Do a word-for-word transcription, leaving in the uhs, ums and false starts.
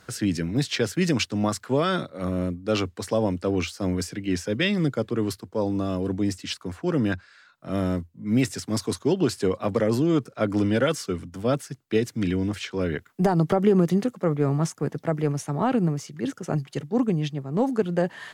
видим? Мы сейчас видим, что Москва, даже по словам того же самого Сергея Собянина, который выступал на урбанистическом форуме, вместе с Московской областью образуют агломерацию в двадцать пять миллионов человек. Да, но проблема это не только проблема Москвы, это проблема Самары, Новосибирска, Санкт-Петербурга, Нижнего Новгорода,